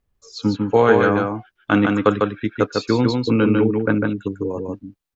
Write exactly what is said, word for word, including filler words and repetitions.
zum Vorjahr eine Qualifikationsrunde notwendig geworden.